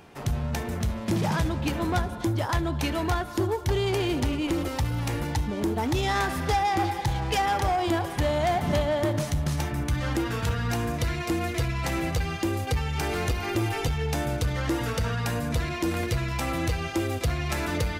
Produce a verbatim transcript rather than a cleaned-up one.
Ya no quiero más, ya no quiero más sufrir. Me engañaste, ¿qué voy a hacer?